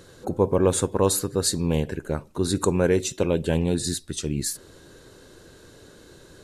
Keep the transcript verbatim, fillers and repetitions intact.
Si occupa per la sua prostata simmetrica, così come recita la diagnosi specialistica.